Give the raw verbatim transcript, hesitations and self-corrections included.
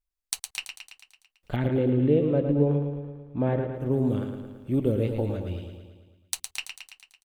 Kar neno lee maduong' mar Ruma yudore Homa Bay.